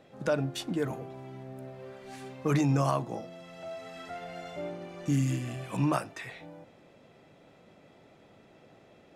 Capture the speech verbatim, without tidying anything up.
다른 핑계로 어린 너하고 네 엄마한테